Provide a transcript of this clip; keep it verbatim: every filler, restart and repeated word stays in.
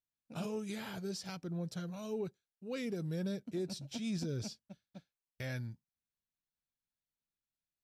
Oh yeah, this happened one time. Oh, wait a minute. It's Jesus. And